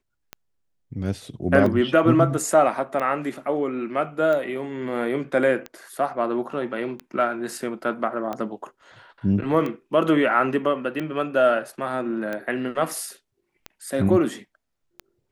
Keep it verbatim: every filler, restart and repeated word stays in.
بس حلو، وبعد بيبدأ بالمادة الشغل. السهلة. حتى أنا عندي في أول مادة يوم يوم تلات صح، بعد بكرة يبقى يوم، لا لسه يوم تلات بعد بعد بكرة. مم. المهم برضو بي- عندي ب- بادئين بمادة اسمها علم النفس، مم. سيكولوجي.